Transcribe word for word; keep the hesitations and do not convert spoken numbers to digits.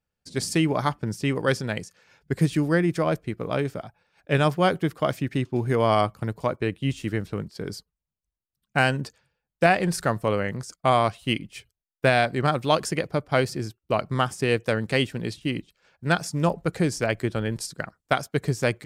Just see what happens, see what resonates, because you'll really drive people over. And I've worked with quite a few people who are kind of quite big YouTube influencers, and their Instagram followings are huge. Their, the amount of likes they get per post is like massive. Their engagement is huge. And that's not because they're good on Instagram. That's because they're